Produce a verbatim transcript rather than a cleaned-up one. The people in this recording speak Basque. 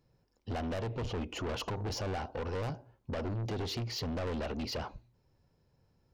Landare pozoitsu askok bezala, ordea, badu interesik sendabelar gisa.